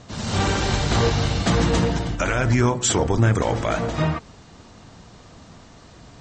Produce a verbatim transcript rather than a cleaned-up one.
Radio Slobodna Evropa.